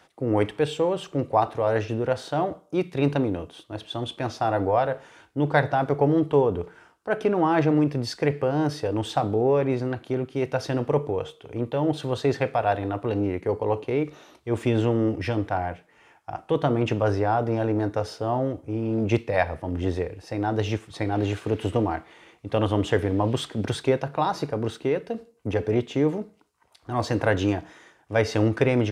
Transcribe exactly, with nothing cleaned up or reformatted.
com oito pessoas, com quatro horas de duração e trinta minutos. Nós precisamos pensar agora no cardápio como um todo, para que não haja muita discrepância nos sabores e naquilo que está sendo proposto. Então, se vocês repararem na planilha que eu coloquei, eu fiz um jantar ah, totalmente baseado em alimentação em, de terra, vamos dizer, sem nada, de, sem nada de frutos do mar. Então nós vamos servir uma brusqueta clássica, brusqueta de aperitivo. A nossa entradinha vai ser um creme de